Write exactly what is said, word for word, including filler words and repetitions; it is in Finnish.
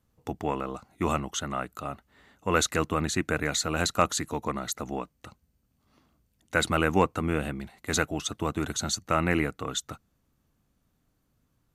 loppupuolella juhannuksen aikaan, oleskeltuani Siperiassa lähes kaksi kokonaista vuotta. Täsmälleen vuotta myöhemmin, kesäkuussa tuhatyhdeksänsataaneljätoista,